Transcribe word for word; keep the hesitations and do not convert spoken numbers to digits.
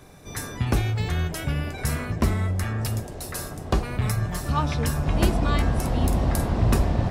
Caution, please mind the speed